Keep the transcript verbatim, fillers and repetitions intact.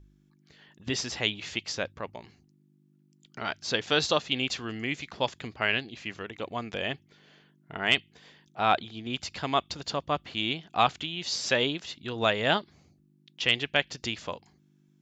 this is how you fix that problem. All right, so first off, you need to remove your cloth component if you've already got one there. All right, uh, you need to come up to the top up here. After you've saved your layout, change it back to default.